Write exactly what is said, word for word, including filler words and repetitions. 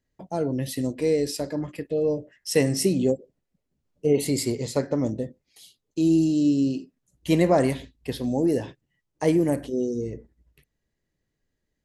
álbumes, sino que saca más que todo sencillo. Eh, sí, sí, exactamente. Y tiene varias que son movidas. Hay una que